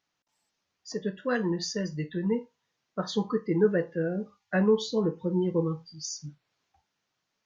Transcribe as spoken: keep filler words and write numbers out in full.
Cette toile ne cesse d'étonner par son côté novateur annonçant le premier romantisme.